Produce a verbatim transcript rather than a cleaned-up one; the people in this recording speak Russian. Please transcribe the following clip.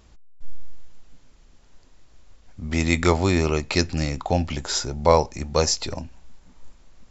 береговые ракетные комплексы бал и бастион